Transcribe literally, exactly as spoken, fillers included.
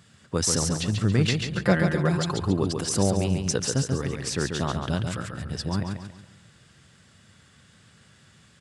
was so much information regarding the rascal who was the sole means of separating Sir John Dunfern and his wife.